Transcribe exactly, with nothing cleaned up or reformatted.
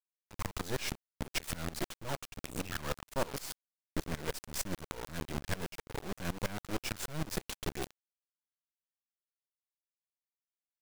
position, which it found it not to be, however false, is no less conceivable and intelligible than that which it finds it to be.